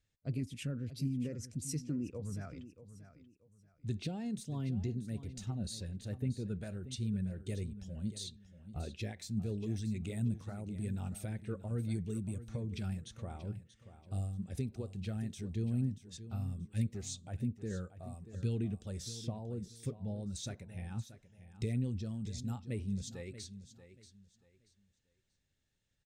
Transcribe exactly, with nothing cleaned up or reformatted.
against a Chargers team that is consistently overvalued. The Giants line didn't make a ton of sense. I think they're the better team and they're getting points. Uh, Jacksonville losing again, the crowd will be a non-factor, arguably be a pro-Giants crowd. Um, I think what the Giants are doing, um, I think there's, I think their um, ability to play solid football in the second half. Daniel Jones is not making mistakes.